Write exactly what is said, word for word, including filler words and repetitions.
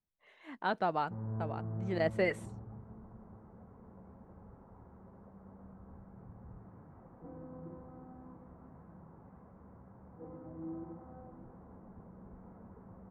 اه طبعا طبعا، دي الاساس.